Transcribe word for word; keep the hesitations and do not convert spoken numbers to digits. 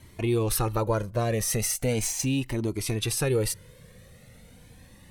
salvaguardare se stessi, credo che sia necessario essere